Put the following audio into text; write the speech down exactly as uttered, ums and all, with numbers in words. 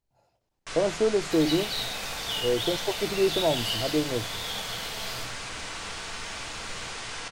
Sana şöyle söyleyeyim. E, sen çok kötü bir eğitim almışsın. Haberin olsun.